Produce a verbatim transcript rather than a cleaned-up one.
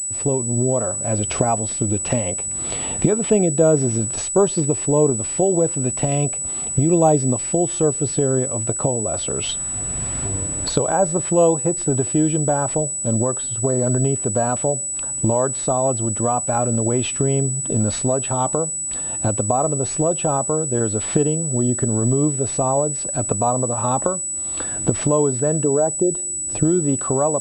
float in water as it travels through the tank. The other thing it does is it disperses the flow to the full width of the tank, utilizing the full surface area of the coalescers. So as the flow hits the diffusion baffle and works its way underneath the baffle, large solids would drop out in the waste stream in the sludge hopper. At the bottom of the sludge hopper, there's a fitting where you can remove the solids at the bottom of the hopper. The flow is then directed through the Corella